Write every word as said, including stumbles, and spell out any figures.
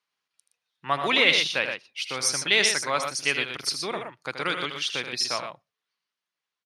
Могу ли я считать, что Ассамблея согласно следовать процедурам, которые я только что описал?